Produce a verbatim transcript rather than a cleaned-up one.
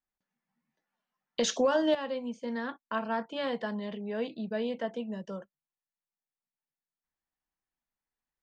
Eskualdearen izena Arratia eta Nerbioi ibaietatik dator.